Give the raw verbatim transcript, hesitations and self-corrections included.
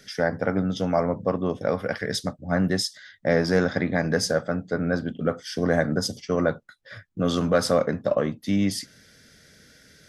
شويه، انت راجل نظم معلومات برضو، في الاول وفي الاخر اسمك مهندس آه، زي اللي خريج هندسه، فانت الناس بتقول لك في الشغل هندسه، في شغلك نظم بقى، سواء انت اي تي